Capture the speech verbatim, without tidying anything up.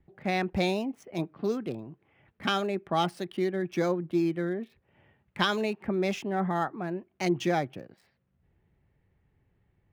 campaigns, including County Prosecutor Joe Deters, County Commissioner Hartman, and judges.